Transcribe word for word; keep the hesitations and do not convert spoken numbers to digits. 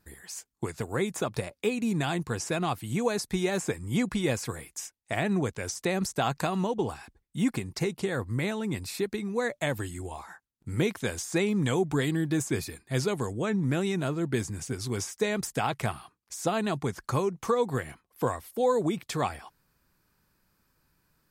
with rates up to eighty-nine percent off U S P S and U P S rates. And with the Stamps dot com mobile app, you can take care of mailing and shipping wherever you are. Make the same no-brainer decision as over one million other businesses with Stamps dot com. Sign up with code PROGRAM for a four-week trial.